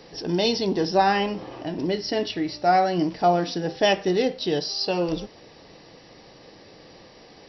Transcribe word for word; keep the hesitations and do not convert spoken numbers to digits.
It's amazing design and mid-century styling and colors to the fact that it just sews